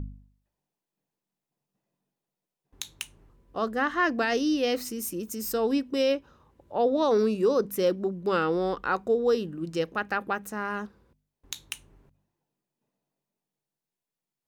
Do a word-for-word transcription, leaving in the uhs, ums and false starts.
Ọ̀gá àgbà E F C C ti sọ wípé ọwọ́ òun yóò tẹ gbogbo àwọn akówó ìlú jẹ pátápátá.